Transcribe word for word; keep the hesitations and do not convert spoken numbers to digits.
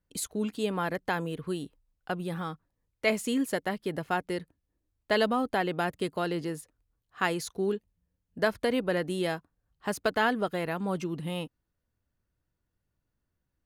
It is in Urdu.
اسکول کی عمارت تعمیر ہوئی اب یہاں تحصیل سطح کے دفاتر، طلباء و طالبات کے کالجز، ہائی اسکول، دفتر بلدیہ، ہسپتال وغیرہ موجود ہیں ۔